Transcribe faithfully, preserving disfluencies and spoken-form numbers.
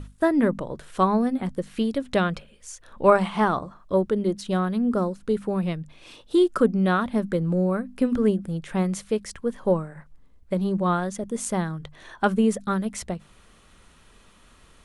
thunderbolt fallen at the feet of Dantes, or hell opened its yawning gulf before him, he could not have been more completely transfixed with horror than he was at the sound of these unexpected